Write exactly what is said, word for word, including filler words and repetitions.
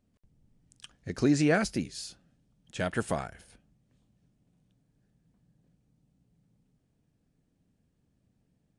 Ecclesiastes chapter five.